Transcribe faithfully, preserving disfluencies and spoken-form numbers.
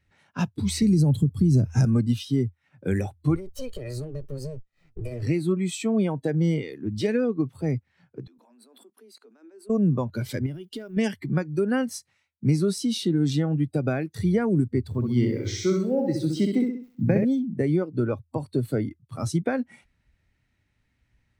à pousser les entreprises à modifier euh, leur politique. Elles ont déposé des résolutions et entamé le dialogue auprès de grandes entreprises comme Amazon, Bank of America, Merck, McDonald's, mais aussi chez le géant du tabac Altria ou le pétrolier Chevron, des sociétés bannies d'ailleurs de leur portefeuille principal